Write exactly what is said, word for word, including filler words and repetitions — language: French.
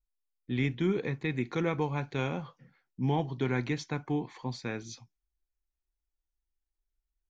Les deux étaient des collaborateurs, membres de la Gestapo française.